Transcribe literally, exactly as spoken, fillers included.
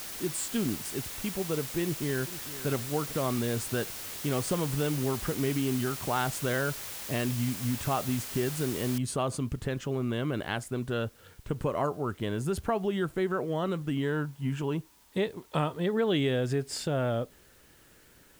it's students, it's people that have been here, that have worked on this, that, you know, some of them were maybe in your class there, and you, you taught these kids, and, and you saw some potential in them and asked them to, to put artwork in. Is this probably your favorite one of the year, usually? It uh, it really is. It's uh,